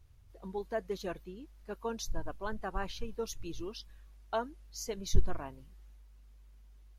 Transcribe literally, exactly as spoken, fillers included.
Envoltat de jardí que consta de planta baixa i dos pisos amb semisoterrani.